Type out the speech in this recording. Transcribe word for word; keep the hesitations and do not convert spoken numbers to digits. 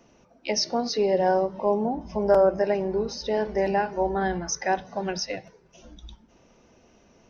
Es considerado como fundador de la industria de la goma de mascar comercial.